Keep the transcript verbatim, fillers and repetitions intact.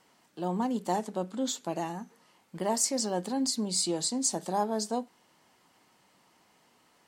La humanitat va prosperar gràcies a la transmissió sense traves del